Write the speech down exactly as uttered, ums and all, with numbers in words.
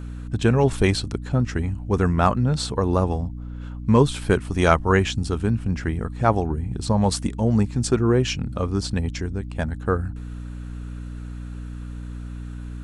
The general face of the country, whether mountainous or level, most fit for the operations of infantry or cavalry, is almost the only consideration of this nature that can occur.